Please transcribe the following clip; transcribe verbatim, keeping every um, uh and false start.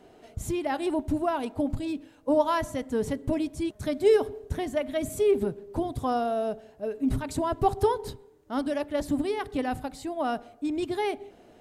S'il arrive au pouvoir, y compris, aura cette, cette politique très dure, très agressive contre euh, une fraction importante hein, de la classe ouvrière, qui est la fraction euh, immigrée.